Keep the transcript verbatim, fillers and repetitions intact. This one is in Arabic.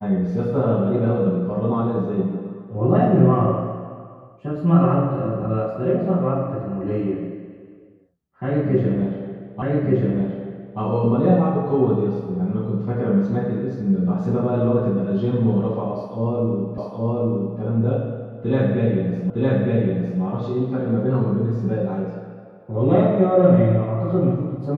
ايوه بس يا اسطى غريبه قوي، ده بيقرروا عليها ازاي دي؟ والله يا ابني ما اعرف. مش عارف اسمها العاب، أصل تقريبا اسمها العاب تكامليه، حاجه مش كده. عارف. حاجه مش كده. عارف. اه امال ايه العاب القوه دي يا اسطى؟ يعني انا كنت فاكر لما سمعت الاسم بحسبها بقى اللي هو تبقى جيم ورفع اثقال واثقال والكلام ده. طلعت جري بس ما طلعت جري بس ما اعرفش ايه الفرق ما بينها وما بين السباق العادي. والله يا ابني ولا انا يعني اعتقد المفروض تتسمى